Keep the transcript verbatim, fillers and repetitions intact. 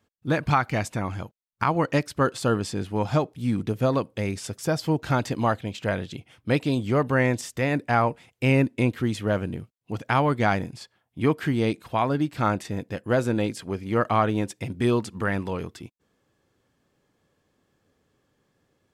Let Podcast Town help. Our expert services will help you develop a successful content marketing strategy, making your brand stand out and increase revenue. With our guidance, you'll create quality content that resonates with your audience and builds brand loyalty.